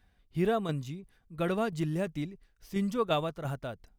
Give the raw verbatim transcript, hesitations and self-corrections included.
हीरामनजी गढ़वा जिल्ह्यातील सिंजो गावात राहतात.